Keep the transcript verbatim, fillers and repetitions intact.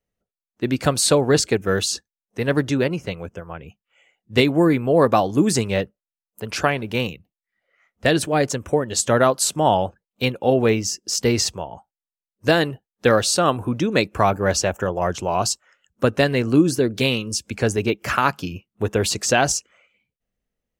They become so risk adverse, they never do anything with their money. They worry more about losing it than trying to gain. That is why it's important to start out small and always stay small. Then there are some who do make progress after a large loss, but then they lose their gains because they get cocky with their success